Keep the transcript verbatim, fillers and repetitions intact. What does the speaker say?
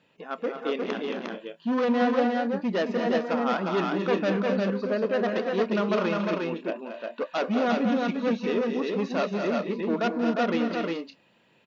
यहाँ पे ए ने आ गया। क्यों ए ने आ गया? क्योंकि जैसे मैंने कहा ये लूप का वैल्यू का वैल्यू से पहले क्या करते हैं, एक नंबर रेंज में रेंज होता है। तो अभी यहाँ पे जो सीक्वेंस है उस हिसाब से ये प्रोडक्ट में का रेंज रेंज